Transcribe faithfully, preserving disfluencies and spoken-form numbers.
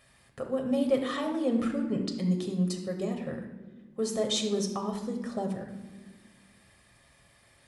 But what made it highly imprudent in the king to forget her was that she was awfully clever.